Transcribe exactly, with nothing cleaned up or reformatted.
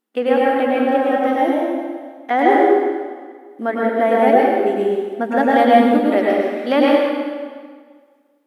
Area of triangle क्या होता है? एल मल्टीप्लाई बाय बी, मतलब लेंथ इंटू ब्रेथ। लेंथ